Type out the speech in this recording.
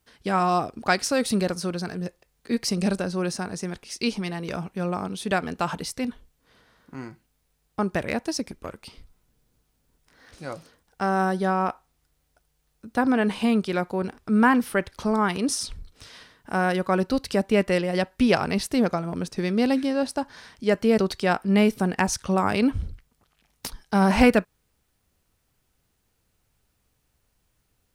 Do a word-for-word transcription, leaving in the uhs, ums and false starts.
Ja kaikessa yksinkertaisuudessaan, yksinkertaisuudessaan esimerkiksi ihminen, jo, jolla on sydämen tahdistin, mm. on periaatteessa kyborgi. Joo. Uh, ja tämmöinen henkilö kuin Manfred Clynes, uh, joka oli tutkija, tieteilijä ja pianisti, joka oli mun mielestä hyvin mielenkiintoista, ja tietutkija Nathan S. Klein, uh, heitä